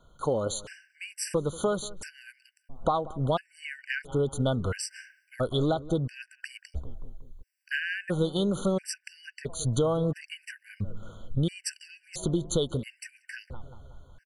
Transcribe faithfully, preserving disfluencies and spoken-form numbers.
course, for the first about one year after its members are elected by the people. The influence of politics during the interim needs to be taken into account.